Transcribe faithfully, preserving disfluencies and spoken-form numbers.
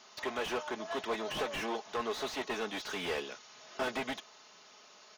majeurs que nous côtoyons chaque jour dans nos sociétés industrielles. Un début de